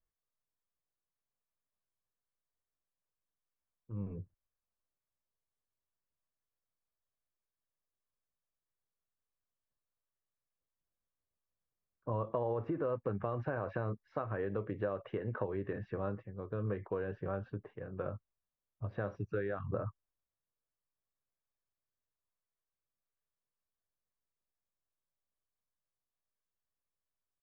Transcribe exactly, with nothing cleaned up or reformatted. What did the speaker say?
嗯，哦哦，我记得本帮菜好像上海人都比较甜口一点，喜欢甜口，跟美国人喜欢吃甜的，好像是这样的。